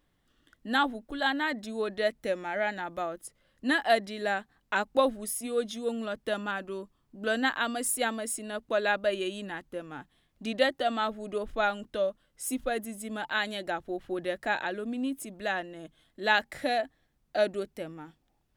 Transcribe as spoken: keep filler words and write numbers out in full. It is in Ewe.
Na ʋukula naɖi wò ɖe tema runabout. Ne èɖi la, àkpɔ ʋu siwo dzi woŋlɔ tema ɖo. Gblɔ na ame sia ame si nèkpɔ la be yeyina tema. Ɖi ɖe temaʋuɖoƒea ŋutɔ si ƒe didime anye gaƒoƒo ɖeka alo miniti blaene la ke eɖo tema.